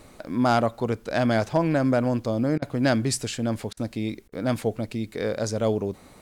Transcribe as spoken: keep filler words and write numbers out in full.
már akkor itt emelt hangnemben mondta a nőnek, hogy nem, biztos, hogy nem fogsz neki, nem fog nekik ezer eurót